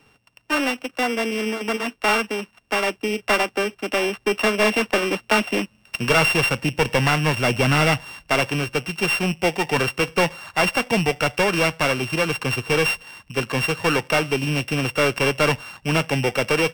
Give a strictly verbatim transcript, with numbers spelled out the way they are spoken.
Hola, ¿qué tal, Daniel? Muy buenas tardes para ti, para todos tus radioescuchas. Gracias por el espacio. Gracias a ti por tomarnos la llamada para que nos platiques un poco con respecto a esta convocatoria para elegir a los consejeros del Consejo Local del I N E aquí en el estado de Querétaro, una convocatoria